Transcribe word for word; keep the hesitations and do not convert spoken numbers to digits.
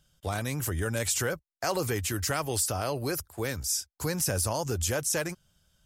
Planning for your next trip? Elevate your travel style with Quince. Quince has all the jet-setting